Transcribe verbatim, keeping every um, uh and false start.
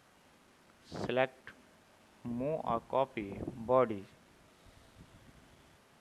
Select Move a copy body.